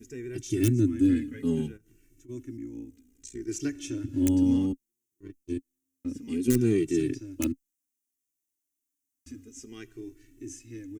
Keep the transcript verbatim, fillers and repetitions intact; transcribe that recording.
있긴 했는데 어. 어, 예전에 이제 만